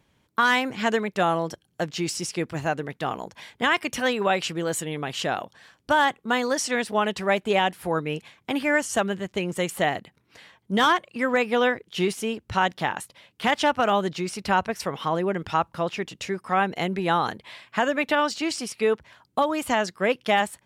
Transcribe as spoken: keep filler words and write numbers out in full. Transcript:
I'm Heather McDonald of Juicy Scoop with Heather McDonald. Now, I could tell you why you should be listening to my show, but my listeners wanted to write the ad for me, and here are some of the things they said. Not your regular Juicy podcast. Catch up on all the juicy topics from Hollywood and pop culture to true crime and beyond. Heather McDonald's Juicy Scoop always has great guests